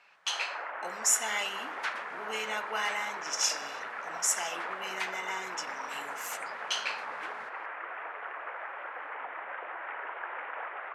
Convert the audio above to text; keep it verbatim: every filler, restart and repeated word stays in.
Omusaayi gubeera gwa langi ki? Omusaayi gubeera na langi mmyufu.